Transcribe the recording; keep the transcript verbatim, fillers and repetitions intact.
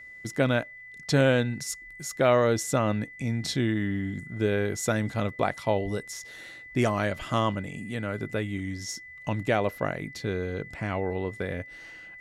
was going to turn Skaro's son into the same kind of black hole that's the Eye of Harmony, you know, that they use on Gallifrey to power all of their